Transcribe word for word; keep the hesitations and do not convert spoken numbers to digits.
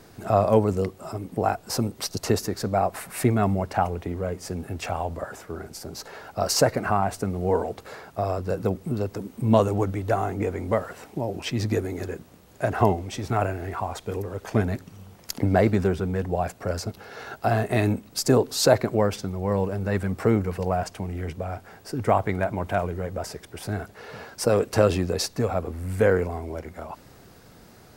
uh, over the um, la some statistics about female mortality rates in, in childbirth, for instance, uh, second highest in the world, uh, that the that the mother would be dying giving birth. Well, she's giving it at, at home. She's not in any hospital or a clinic. Maybe there's a midwife present, uh, and still second worst in the world, and they've improved over the last twenty years by so dropping that mortality rate by six percent. So it tells you they still have a very long way to go.